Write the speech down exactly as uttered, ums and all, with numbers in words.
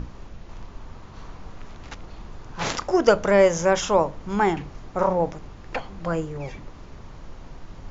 откуда произошел мем робот долбоеб